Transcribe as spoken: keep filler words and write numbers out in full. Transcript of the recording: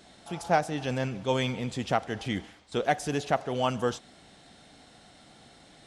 this week's passage and then going into chapter two. So Exodus chapter one, verse